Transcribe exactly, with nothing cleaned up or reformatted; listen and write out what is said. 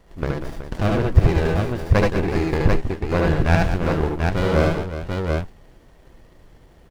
But commentators speculated whether National